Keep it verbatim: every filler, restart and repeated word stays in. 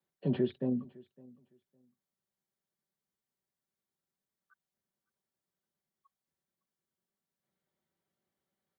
Interesting. Interesting. Interesting.